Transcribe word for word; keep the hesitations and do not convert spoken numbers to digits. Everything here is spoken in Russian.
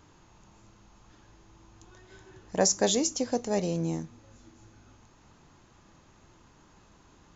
расскажи стихотворение